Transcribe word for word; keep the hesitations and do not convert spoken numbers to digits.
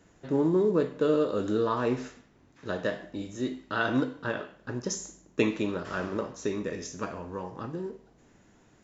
don't know whether a life like that is it I'm I I'm just thinking lah I'm not saying that it's right or wrong I mean